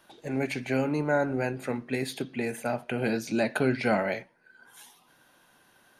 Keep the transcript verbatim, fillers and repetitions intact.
in which a journeyman went from place to place after his "lekker jare".